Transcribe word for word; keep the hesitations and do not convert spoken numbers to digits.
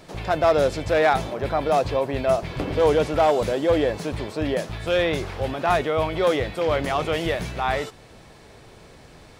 看到的是这样，我就看不到球屏了，所以我就知道我的右眼是主视眼，所以我们待会就用右眼作为瞄准眼来